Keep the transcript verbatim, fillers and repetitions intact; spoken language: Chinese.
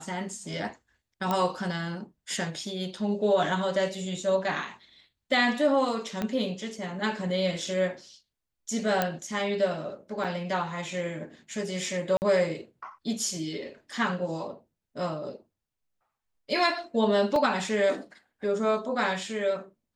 三级，然后可能审批通过，然后再继续修改。但最后成品之前，那肯定也是基本参与的，不管领导还是设计师都会一起看过。呃，因为我们不管是，比如说不管是